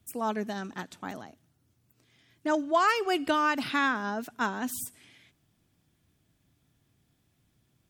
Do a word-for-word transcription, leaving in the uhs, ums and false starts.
slaughter them at twilight. Now, why would God have us